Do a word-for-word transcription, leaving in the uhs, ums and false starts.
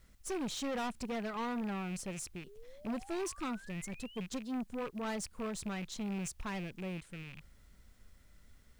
So we sheered off together arm in arm, so to speak, and with false confidence I took the jigging port-wise course my chainless pilot laid for me.